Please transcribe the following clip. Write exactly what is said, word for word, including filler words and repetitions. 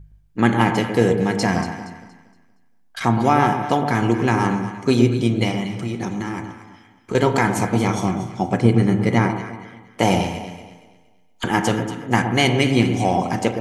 มันอาจจะเกิดมาจากคำว่าต้องการลุกลามเพื่อยึดดินแดนเพื่อยึดอำนาจเพื่อต้องการทรัพยากรของประเทศนั้นๆก็ได้แต่มันอาจจะหนักแน่นไม่เพียงพออาจจะ